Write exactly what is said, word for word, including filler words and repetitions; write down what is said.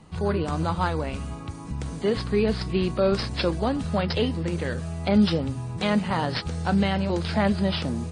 forty on the highway. This Prius V boasts a one point eight liter engine, and has a manual transmission.